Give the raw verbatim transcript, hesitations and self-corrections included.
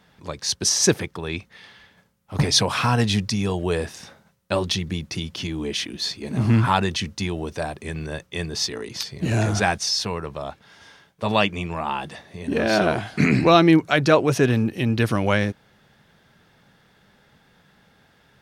like specifically, okay, so how did you deal with L G B T Q issues? You know, mm-hmm. how did you deal with that in the in the series? You know, yeah, because that's sort of a the lightning rod. You know, yeah. So. Well, I mean, I dealt with it in in different ways.